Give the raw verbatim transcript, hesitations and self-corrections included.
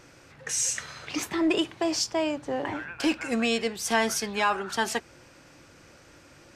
Kız, listemde ilk beşteydi. Tek ümidim sensin yavrum. Sen